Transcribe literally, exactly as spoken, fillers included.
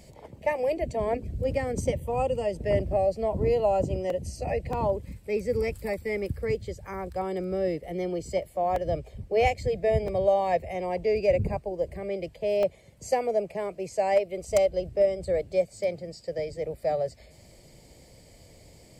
Come winter time, we go and set fire to those burn piles, not realising that it's so cold, these little ectothermic creatures aren't going to move, and then we set fire to them. We actually burn them alive, and I do get a couple that come into care. Some of them can't be saved, and sadly burns are a death sentence to these little fellas.